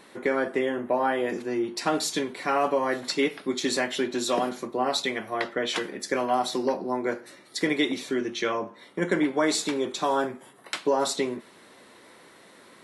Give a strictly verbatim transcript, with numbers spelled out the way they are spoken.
Go out there and buy the tungsten carbide tip, which is actually designed for blasting at high pressure. It's going to last a lot longer. It's going to get you through the job. You're not going to be wasting your time blasting